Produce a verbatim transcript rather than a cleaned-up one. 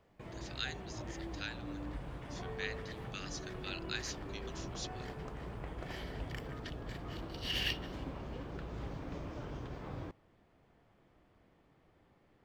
Der Verein besitzt Abteilungen für Bandy, Basketball, Eishockey und Fußball.